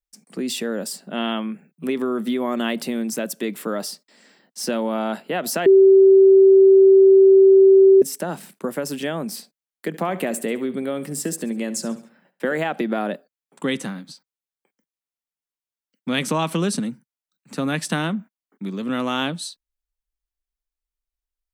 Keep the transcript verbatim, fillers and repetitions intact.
please share us. Um, leave a review on iTunes. That's big for us. So, uh, yeah, besides good stuff. Professor Jones. Good podcast, Dave. We've been going consistent again, so very happy about it. Great times. Well, thanks a lot for listening. Until next time, we're living our lives.